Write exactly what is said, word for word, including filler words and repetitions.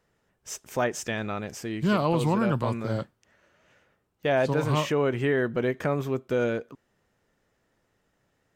flight stand on it, so you yeah, can I was wondering about the, that. Yeah, it so doesn't how, show it here, but it comes with the